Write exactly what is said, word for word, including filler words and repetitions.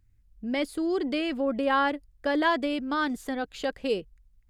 मैसूर दे वोडेयार कला दे म्हान संरक्षक हे।